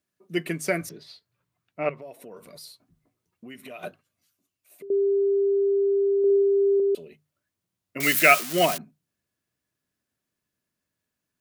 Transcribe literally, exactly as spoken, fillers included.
the consensus out of all four of us, we've got and we've got one